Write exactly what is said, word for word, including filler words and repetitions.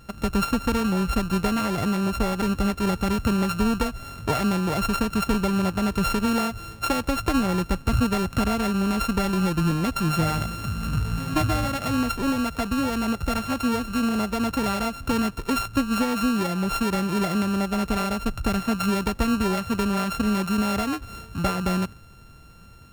خطة الصفر مشددا على أن المفاوضات انتهت إلى طريق مسدود، وأن المؤسسات صلب المنظمة الصغيرة ستستمع لتتخذ القرار المناسب لهذه النتيجة. هذا ورأى المسؤول النقابي وأن مقترحات وفد منظمة الأعراف كانت استفزازية، مشيرا إلى أن منظمة الأعراف اقترحت زيادة بواحد وعشرين دينارا بعد